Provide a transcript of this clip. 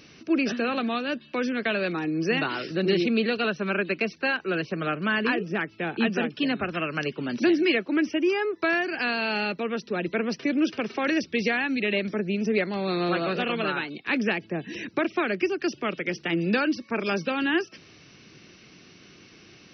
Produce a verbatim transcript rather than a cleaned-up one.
purista de la moda et posi una cara de mans, eh? Val, doncs així millor que la samarreta aquesta la deixem a l'armari. Exacte, exacte. I per quina part de l'armari comencem? Doncs mira, començaríem per, uh, pel vestuari, per vestir-nos per fora i després ja mirarem per dins, aviam, la, la, la, la roba de bany. Exacte. Per fora, què és el que es porta aquest any? Doncs per les dones